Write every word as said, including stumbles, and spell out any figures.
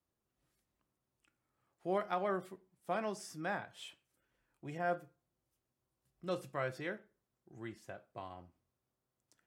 For our final smash, we have, no surprise here, Reset Bomb.